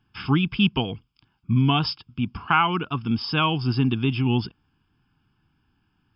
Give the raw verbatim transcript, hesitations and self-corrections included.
Free people must be proud of themselves as individuals